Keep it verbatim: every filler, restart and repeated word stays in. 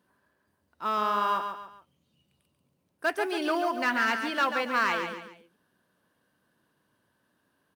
เอ่อก็จะมีรูปนะคะที่เราไปถ่าย